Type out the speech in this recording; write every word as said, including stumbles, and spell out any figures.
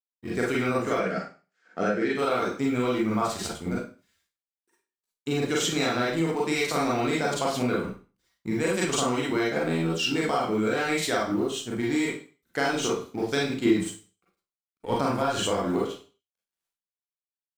Γιατί αυτό γινόταν πιο αργά. Αλλά επειδή τώρα είναι όλοι με μάσκες, ας πούμε, είναι πιο συχνή ανάγκη, οπότε έχει αναμονή κάτι σπάσιμο νεύρο. Η δεύτερη προσαρμογή που έκανε είναι ότι σου λέει πάρα πολύ ωραία, αν είσαι άπλος, επειδή κάνεις authenticate όταν βάζεις το άπλος,